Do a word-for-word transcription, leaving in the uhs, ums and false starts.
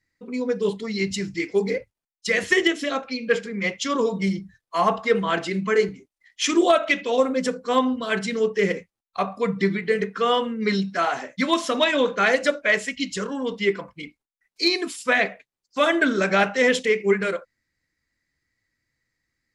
कंपनियों में दोस्तों ये चीज देखोगे, जैसे जैसे आपकी इंडस्ट्री मैच्योर होगी आपके मार्जिन बढ़ेंगे। शुरुआत के दौर में जब कम मार्जिन होते हैं आपको डिविडेंड कम मिलता है। ये वो समय होता है जब पैसे की जरूरत होती है कंपनी को। इनफैक्ट फंड लगाते हैं स्टेक होल्डर